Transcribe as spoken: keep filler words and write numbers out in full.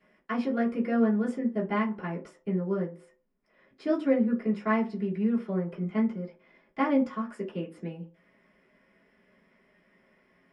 I should like to go and listen to the bagpipes in the woods. Children who contrive to be beautiful and contented, that intoxicates me.